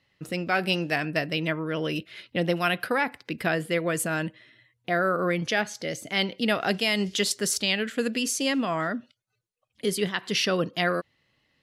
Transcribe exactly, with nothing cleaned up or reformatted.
something bugging them that they never really, you know, they want to correct because there was an error or injustice. And, you know, again, just the standard for the B C M R is you have to show an error